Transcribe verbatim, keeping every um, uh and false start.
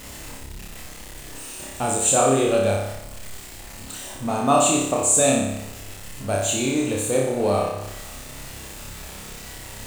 אז אפשר להירגע. מאמר שהתפרסם בתשיעי לפברואר